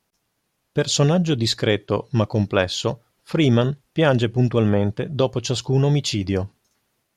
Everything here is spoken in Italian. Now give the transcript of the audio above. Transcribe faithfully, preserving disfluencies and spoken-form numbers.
Personaggio discreto, ma complesso, Freeman piange puntualmente dopo ciascun omicidio.